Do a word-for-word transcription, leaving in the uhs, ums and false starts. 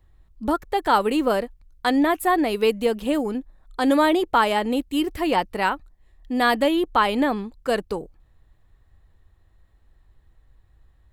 भक्त कावडीवर अन्नाचा नैवेद्य घेऊन अनवाणी पायांनी तीर्थयात्रा, नादई पायनम करतो.